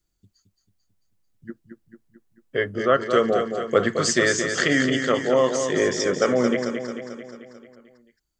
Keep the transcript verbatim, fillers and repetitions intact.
Exactement. Bah, du coup, c'est c'est très unique à voir, c'est c'est vraiment unique.